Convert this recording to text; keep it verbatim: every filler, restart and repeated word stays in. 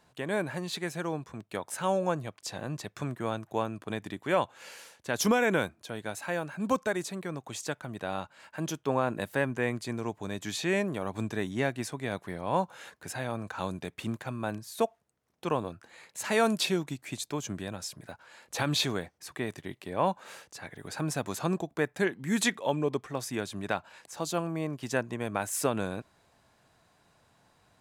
께는 한식의 새로운 품격 상홍원 협찬 제품 교환권 보내드리고요. 자, 주말에는 저희가 사연 한 보따리 챙겨놓고 시작합니다. 한 주 동안 에프엠 대행진으로 보내주신 여러분들의 이야기 소개하고요. 그 사연 가운데 빈칸만 쏙 뚫어놓은 사연 채우기 퀴즈도 준비해놨습니다. 잠시 후에 소개해드릴게요. 자, 그리고 삼, 사부 선곡 배틀 뮤직 업로드 플러스 이어집니다. 서정민 기자님의 맞서는